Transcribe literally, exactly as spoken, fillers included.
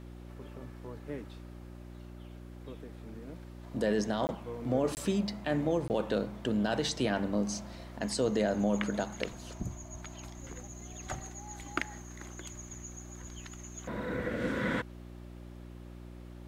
There is now more feed and more water to nourish the animals, and so they are more productive.